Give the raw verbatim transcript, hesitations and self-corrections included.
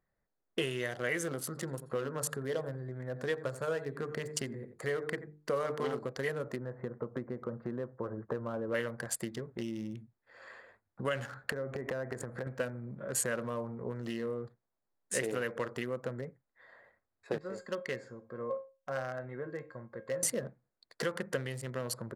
Y a raíz de los últimos problemas que hubieron en la eliminatoria pasada, yo creo que es Chile. Creo que todo el pueblo ecuatoriano tiene cierto pique con Chile por el tema de Byron Castillo. Y bueno, creo que cada que se enfrentan se arma un, un lío Sí, extradeportivo también. sí, Entonces sí. creo que eso, pero a nivel de competencia, creo que también siempre hemos competido